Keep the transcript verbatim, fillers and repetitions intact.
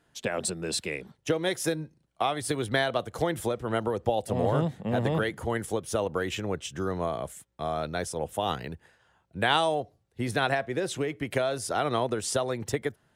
touchdowns in this game. Joe Mixon obviously was mad about the coin flip, remember, with Baltimore. Mm-hmm, mm-hmm. Had the great coin flip celebration, which drew him a, a nice little fine. Now he's not happy this week because, I don't know, they're selling tickets